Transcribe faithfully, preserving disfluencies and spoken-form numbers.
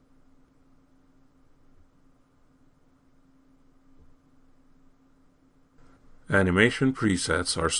Animation presets are